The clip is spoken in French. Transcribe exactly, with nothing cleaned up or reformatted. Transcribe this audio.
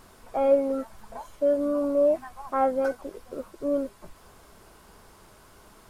Elle cheminait avec une